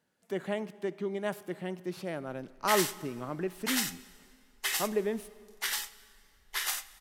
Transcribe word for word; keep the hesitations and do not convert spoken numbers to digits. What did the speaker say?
Efterskänkte, kungen efterskänkte tjänaren allting och han blev fri. Han blev en